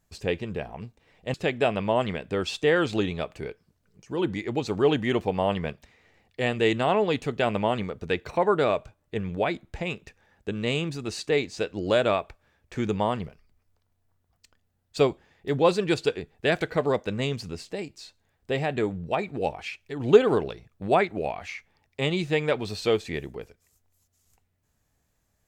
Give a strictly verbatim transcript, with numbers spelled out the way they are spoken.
was taken down and take down the monument. There are stairs leading up to it. It's really be- it was a really beautiful monument. And they not only took down the monument, but they covered up in white paint the names of the states that led up to the monument. So it wasn't just, a, they have to cover up the names of the states. They had to whitewash, literally whitewash, anything that was associated with it.